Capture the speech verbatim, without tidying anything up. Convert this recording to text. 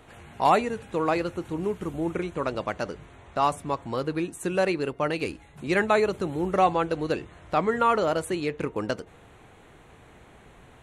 ஆயிரத்து தொள்ளாயிரத்து தொன்னூற்று மூன்றில் தொடங்கப்பட்டது. டாஸ்மாக் மதுவில் சில்லறை விற்பனையை இரண்டாயிரத்து மூன்றாம் ஆண்டு முதல் தமிழ்நாடு அரசு ஏற்றுக்கொண்டது.